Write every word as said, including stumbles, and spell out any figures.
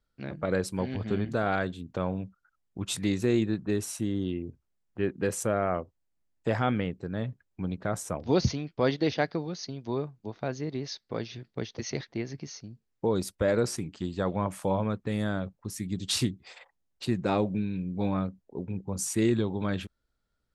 né? Aparece uma Uhum. oportunidade. Então, utilize aí de- desse, de- dessa ferramenta, né? Comunicação. Vou sim, pode deixar que eu vou sim, vou, vou fazer isso, pode, pode ter certeza que sim. Pô, espero assim que de alguma forma tenha conseguido te, te dar algum, alguma- algum conselho, alguma